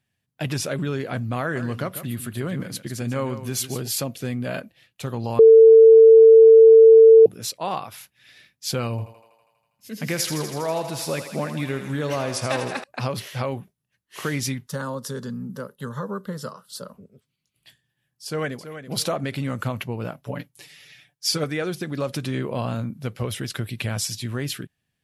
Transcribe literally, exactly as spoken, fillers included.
I just, I really admire and look up for you for doing this, because I know this was something that took a long this off. So I guess we're, we're all just like wanting you to realize how, how, how crazy talented and uh, your hard work pays off. So, so anyway, so anyway, we'll stop making you uncomfortable with that point. So the other thing we'd love to do on the post-race cookie cast is do race reviews.